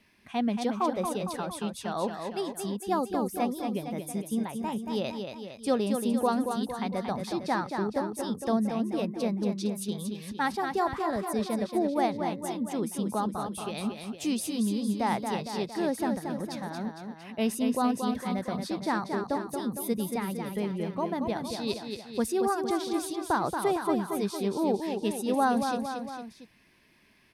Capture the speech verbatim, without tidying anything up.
开门之后的线桥需求，立即调度三亿元的资金来带电，就连星光集团的董事长吴东进都难掩震怒之情，马上调派了资深的顾问来进驻星光保全，巨细靡遗地检视各项的流程。而星光集团的董事长吴东进私底下也对员工们表示，我希望这是星宝最后一次实务，也希望是